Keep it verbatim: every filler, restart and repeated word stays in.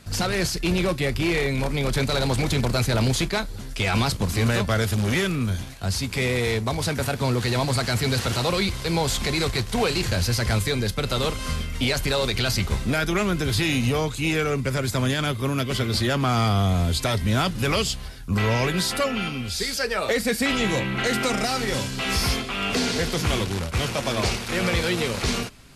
Sabes, Íñigo, que aquí en Morning ochenta le damos mucha importancia a la música, que amas, por cierto. Me parece muy bien. Así que vamos a empezar con lo que llamamos la canción despertador. Hoy hemos querido que tú elijas esa canción despertador y has tirado de clásico. Naturalmente que sí. Yo quiero empezar esta mañana con una cosa que se llama Start Me Up de los Rolling Stones. Sí, señor. Ese es Íñigo. Esto es radio. Esto es una locura. No está pagado. Bienvenido, Íñigo.